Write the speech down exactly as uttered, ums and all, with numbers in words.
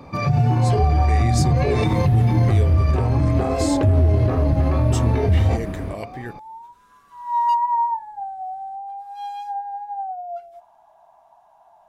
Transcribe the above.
So basically, you wouldn't be able to go into school to pick up your...